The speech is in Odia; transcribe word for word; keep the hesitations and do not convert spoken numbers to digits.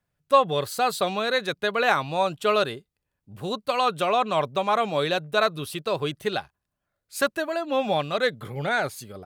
ଗତ ବର୍ଷା ସମୟରେ ଯେତେବେଳେ ଆମ ଅଞ୍ଚଳରେ ଭୂତଳ ଜଳ ନର୍ଦ୍ଦମାର ମଇଳା ଦ୍ୱାରା ଦୂଷିତ ହୋଇଥିଲା, ସେତେବେଳେ ମୋ ମନରେ ଘୃଣା ଆସିଗଲା।